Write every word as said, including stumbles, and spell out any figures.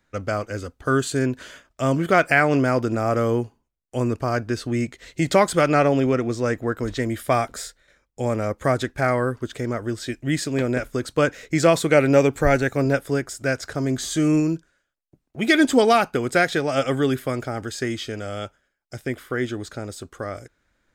about as a person. Um, we've got Alan Maldonado on the pod this week. He talks about not only what it was like working with Jamie Foxx on uh, Project Power, which came out re- recently on Netflix, but he's also got another project on Netflix that's coming soon. We get into a lot, though. It's actually a, lot, a really fun conversation. Uh, I think Fraser was kind of surprised.